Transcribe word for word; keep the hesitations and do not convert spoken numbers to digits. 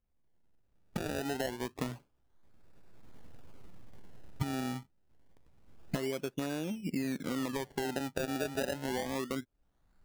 मैं डाल देता हूँ। इसमें मतलब एकदम गर्म हो जाएगा एकदम